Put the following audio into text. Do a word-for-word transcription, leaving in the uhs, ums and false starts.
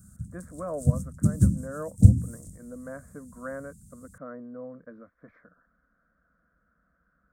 This well was a kind of narrow opening in the massive granite of the kind known as a fissure.